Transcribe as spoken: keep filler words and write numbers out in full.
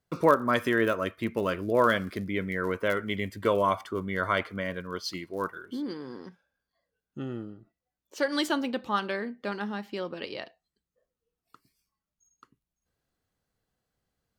support my theory that like people like Lauren can be Ymir without needing to go off to Ymir High Command and receive orders. Hmm. Hmm. Certainly something to ponder. Don't know how I feel about it yet.